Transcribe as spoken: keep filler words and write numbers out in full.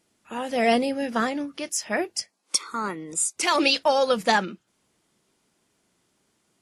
Are there any where Vinyl gets hurt? Tons. Tell me all of them.